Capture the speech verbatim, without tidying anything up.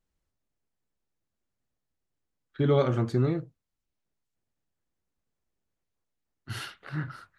في لغة أرجنتينية؟